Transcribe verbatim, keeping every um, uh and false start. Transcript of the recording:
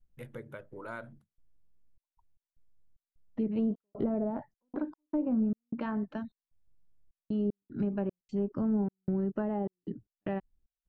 espectacular. Qué rico. La verdad, otra cosa que a mí me encanta y me parece como muy para, el- para